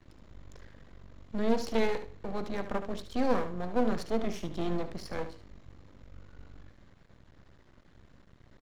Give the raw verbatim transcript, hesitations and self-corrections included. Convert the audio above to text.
Но если вот я пропустила, могу на следующий день написать.